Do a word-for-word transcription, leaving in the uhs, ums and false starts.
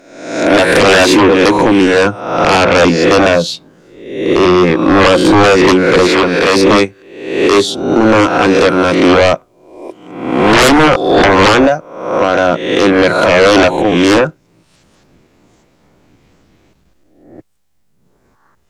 la creación de comida a raíz de las eh, máquinas de impresión tres D es una alternativa buena o mala para el mercado de la comida.